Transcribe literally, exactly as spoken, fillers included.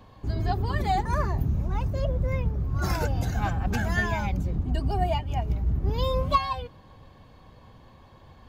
Zoom phone है हां what time doing हां अभी भैया हैंडसम दुगो भैया भी आ गया